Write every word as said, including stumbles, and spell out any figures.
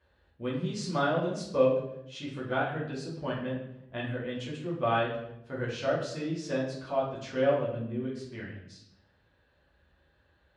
When he smiled and spoke, she forgot her disappointment, and her interest revived, for her sharp city sense caught the trail of a new experience.